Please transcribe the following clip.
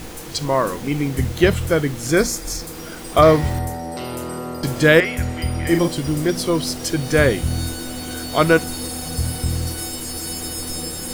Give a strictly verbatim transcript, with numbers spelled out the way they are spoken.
tomorrow, meaning the gift that exists of today and being able to do mitzvos today on an